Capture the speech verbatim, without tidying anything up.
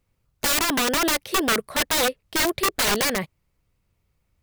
ତା'ର ମନଲାଖି ମୂର୍ଖଟାଏ କେଉଁଠି ପାଇଲା ନାହିଁ।